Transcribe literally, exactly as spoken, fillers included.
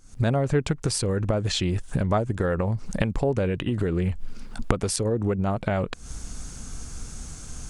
Then Arthur took the sword by the sheath and by the girdle, and pulled at it eagerly, but the sword would not out.